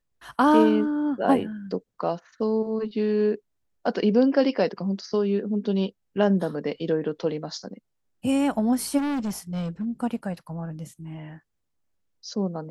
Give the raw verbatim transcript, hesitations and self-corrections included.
経ああ、はい済はい。とか、そういう、あと異文化理解とか、本当そういう、本当にランダムでいろいろ取りましたね。ええ、面白いですね。文化理解とかもあるんですね。そうなん